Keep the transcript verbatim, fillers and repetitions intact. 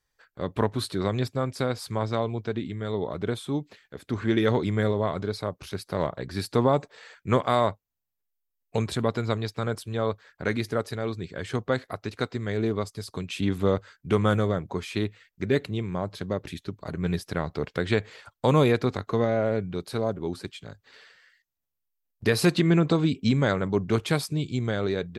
propustil zaměstnance, smazal mu tedy e-mailovou adresu, v tu chvíli jeho e-mailová adresa přestala existovat, no a on třeba ten zaměstnanec měl registraci na různých e-shopech a teďka ty maily vlastně skončí v doménovém koši, kde k nim má třeba přístup administrátor. Takže ono je to takové docela dvousečné. Desetiminutový e-mail nebo dočasný e-mail je